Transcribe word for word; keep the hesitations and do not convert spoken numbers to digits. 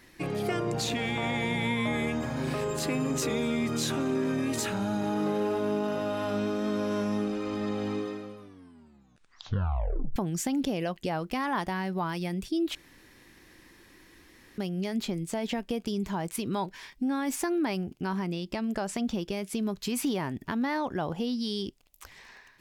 一串清似璀璨。逢星期六由加拿大華人天主明恩泉製作嘅電台節目《愛生命》，我係你今個星期嘅節目主持人阿 Mel 盧希義。